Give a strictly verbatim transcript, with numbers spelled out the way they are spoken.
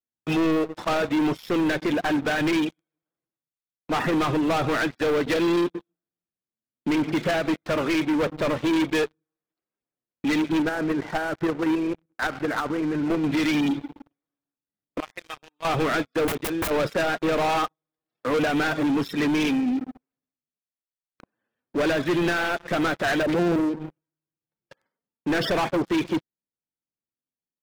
خادم السنة الألباني رحمه الله عز وجل من كتاب الترغيب والترهيب للإمام الحافظ عبد العظيم المنذري رحمه الله عز وجل وسائر علماء المسلمين. ولا زلنا كما تعلمون نشرح في كتاب